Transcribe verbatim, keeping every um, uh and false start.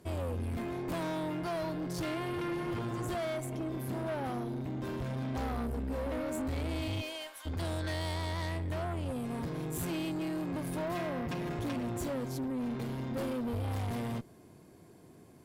On golden chains, asking for all, all the girls' names. Well, don't I know you? I've seen you before. Can you touch me, baby? I